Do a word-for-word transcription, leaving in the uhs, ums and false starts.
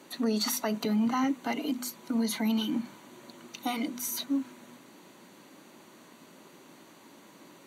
we just like doing that, but it's, it was raining, and it's